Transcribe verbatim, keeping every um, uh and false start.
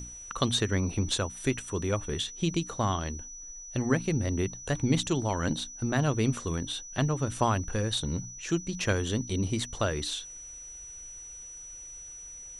Considering himself fit for the office, he declined and recommended that Mister Lawrence, a man of influence and of a fine person, should be chosen in his place.